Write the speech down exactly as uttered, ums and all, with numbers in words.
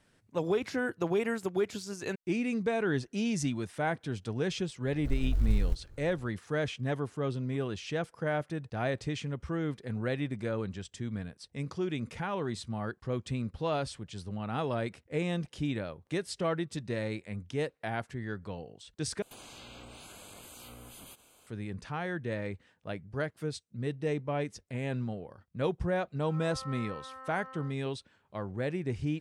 The waiter, the waiters, the waitresses, and eating better is easy with Factor's delicious, ready-to-eat meals. Every fresh, never-frozen meal is chef-crafted, dietitian-approved, and ready to go in just two minutes, including Calorie Smart, Protein Plus, which is the one I like, and Keto. Get started today and get after your goals. Discuss for the entire day, like breakfast, midday bites, and more. No prep, no mess meals. Factor meals are ready to heat